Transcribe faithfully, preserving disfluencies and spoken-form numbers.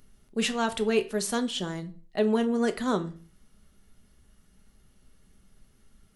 We shall have to wait for sunshine, and when will it come?